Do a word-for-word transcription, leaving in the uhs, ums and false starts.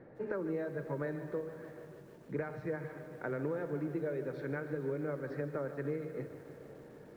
Esta unidad de fomento, gracias a la nueva política habitacional del gobierno de la presidenta Bachelet,